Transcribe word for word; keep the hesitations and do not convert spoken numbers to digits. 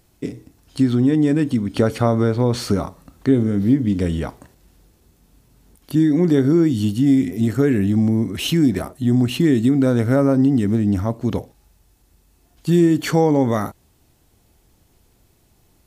chỉ số nhẹ nhẹ đấy chỉ bị chả chả về so sửa cái vì vì cái gì chỉ我那个以及一个人有没修的有没修因为那个你那边你还顾到只瞧了吧